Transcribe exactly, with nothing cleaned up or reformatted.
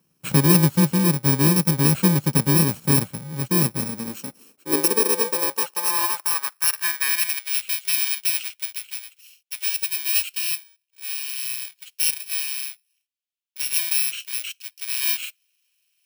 sería difícil el problema que crease en la Secretaría de Esfuerzo. Yo estoy de acuerdo con eso. Sin embargo,